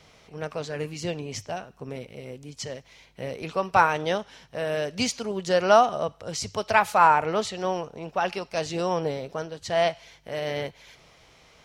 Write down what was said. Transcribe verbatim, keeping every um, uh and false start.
una cosa revisionista, come eh, dice eh, il compagno, eh, distruggerlo eh, si potrà farlo se non in qualche occasione, quando c'è eh,